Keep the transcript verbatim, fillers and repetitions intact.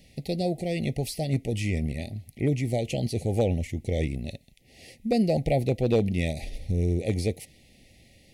to na Ukrainie powstanie podziemie ludzi walczących o wolność Ukrainy. Będą prawdopodobnie egzekwować